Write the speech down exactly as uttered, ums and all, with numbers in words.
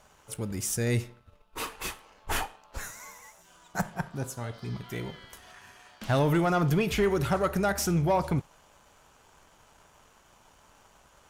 That's what they say. That's how I clean my table. Hello everyone, I'm Dmitry with Hard Rock Canucks and welcome.